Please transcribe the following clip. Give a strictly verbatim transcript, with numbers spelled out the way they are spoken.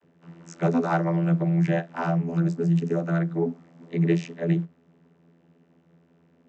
Skladovat harmonu nepomůže a mohli bychom zničit jeho taverku, i když Ellie